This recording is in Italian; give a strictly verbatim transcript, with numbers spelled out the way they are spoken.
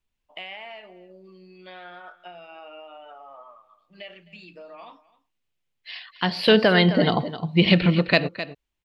È un, eh, un erbivoro? Assolutamente no, direi proprio carnivoro.